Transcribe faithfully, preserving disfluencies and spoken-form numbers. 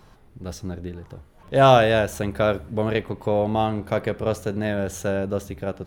da so naredili to. Ja, je, sem kar, bom rekel, ko imam kakšne proste dneve, se dosti krat